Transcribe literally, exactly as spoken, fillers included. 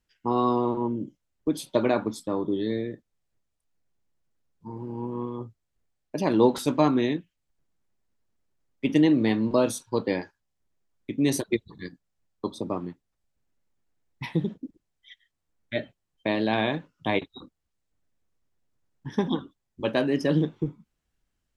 अम, कुछ तगड़ा पूछता हूँ तुझे। अम, अच्छा, लोकसभा में कितने मेंबर्स होते हैं? कितने सभ्य होते हैं लोकसभा में? पह- पहला है ढाई सौ। बता दे चल।